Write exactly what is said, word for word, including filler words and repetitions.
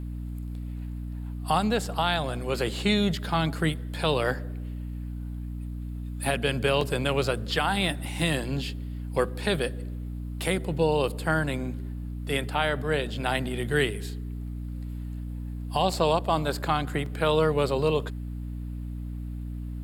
On this island was a huge concrete pillar had been built, and there was a giant hinge or pivot capable of turning the entire bridge ninety degrees. Also up on this concrete pillar was a little